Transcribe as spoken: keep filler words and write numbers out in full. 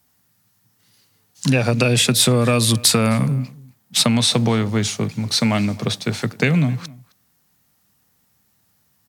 Я гадаю, що цього разу це само собою вийшло максимально просто ефективно.